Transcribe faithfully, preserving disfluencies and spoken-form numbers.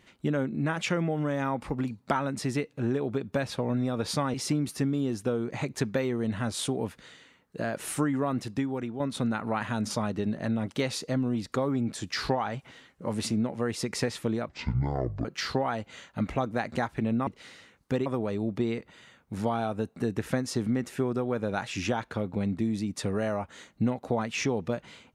You know, Nacho Monreal probably balances it a little bit better on the other side. It seems to me as though Hector Bellerin has sort of uh, free run to do what he wants on that right-hand side. And, and I guess Emery's going to try, obviously not very successfully up to now, but try and plug that gap in another. But the other way, albeit via the, the defensive midfielder, whether that's Xhaka, Guendouzi, Torreira, not quite sure. But